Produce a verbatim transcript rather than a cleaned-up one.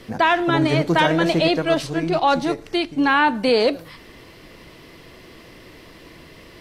তার মানে তার মানে এই প্রশ্নটি অযৌক্তিক না দেব।